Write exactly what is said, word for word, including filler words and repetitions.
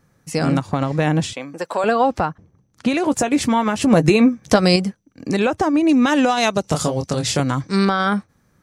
נכון, הרבה אנשים. זה כל אירופה. גילי רוצה לשמוע משהו מדהים? תמיד. לא תאמיני מה לא היה בתחרות הראשונה. מה?